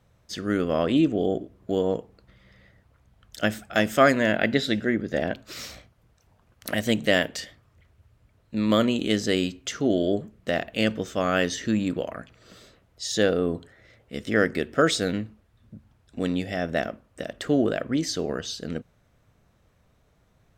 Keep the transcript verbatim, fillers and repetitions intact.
the root of all evil. Well, I, I find that I disagree with that. I think that money is a tool that amplifies who you are. So if you're a good person, when you have that, that tool, that resource, and the